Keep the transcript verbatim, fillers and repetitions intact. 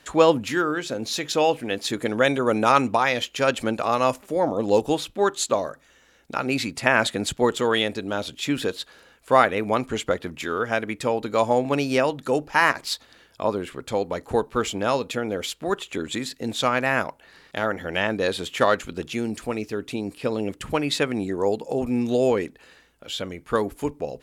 twelve jurors and six alternates who can render a non-biased judgment on a former local sports star. Not an easy task in sports-oriented Massachusetts. Friday, one prospective juror had to be told to go home when he yelled, "Go Pats!" Others were told by court personnel to turn their sports jerseys inside out. Aaron Hernandez is charged with the June twenty thirteen killing of twenty-seven-year-old Odin Lloyd, a semi-pro football